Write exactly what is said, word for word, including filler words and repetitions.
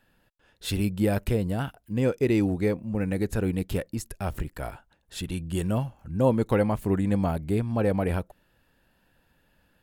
Ciringi ya Kenya nĩyo ĩrĩ uge mũnene gĩtarũ-inĩ kĩa East Africa. Ciringi ĩno no ũmĩkore mabũrũri-inĩ mangĩ marĩa marĩ hakuhĩ.